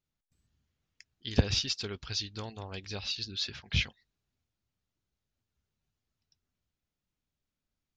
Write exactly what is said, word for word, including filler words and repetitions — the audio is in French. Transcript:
Il assiste le président dans l'exercice de ses fonctions.